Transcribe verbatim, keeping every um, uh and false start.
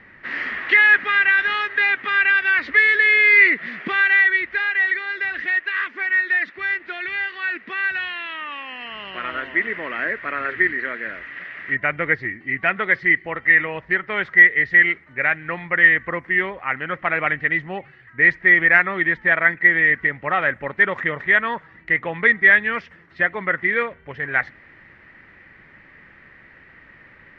¡Qué paradón de Paradashvili para evitar el gol del Getafe en el descuento! Luego al palo. Paradashvili mola, ¿eh? Paradashvili se va a quedar. Y tanto que sí, y tanto que sí, porque lo cierto es que es el gran nombre propio, al menos para el valencianismo, de este verano y de este arranque de temporada. El portero georgiano que con veinte años se ha convertido pues en las